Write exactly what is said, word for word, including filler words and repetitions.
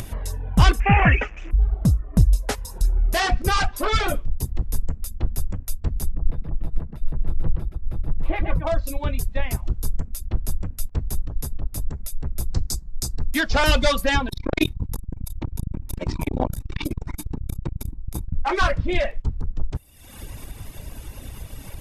I'm forty. That's not true. Kick a person when he's down. Your child goes down the street. Makes me want to kill. I'm not a kid.